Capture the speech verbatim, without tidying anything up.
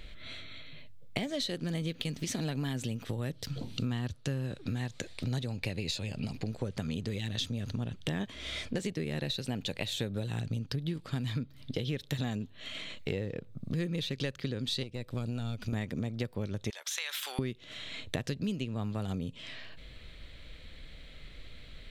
Ez esetben egyébként viszonylag mázlink volt, mert, mert nagyon kevés olyan napunk volt, ami időjárás miatt maradt el, de az időjárás az nem csak esőből áll, mint tudjuk, hanem ugye hirtelen hőmérséklet különbségek vannak, meg, meg gyakorlatilag szél fúj, tehát hogy mindig van valami.